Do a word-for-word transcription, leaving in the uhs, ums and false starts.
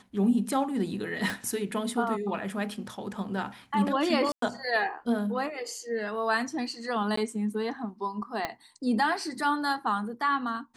容易焦虑的一个人，所以装修对于我来说还挺头疼的。你哎，当我也是，时装的，我嗯。也是，我完全是这种类型，所以很崩溃。你当时装的房子大吗？